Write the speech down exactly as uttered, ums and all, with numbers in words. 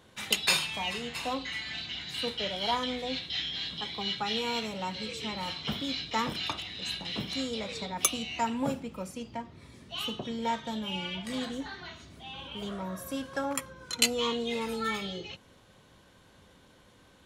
su pescadito súper grande, acompañado de la jicharapita, que está aquí, la charapita muy picosita, su plátano nigiri, limoncito, ñami, ñami, ñami.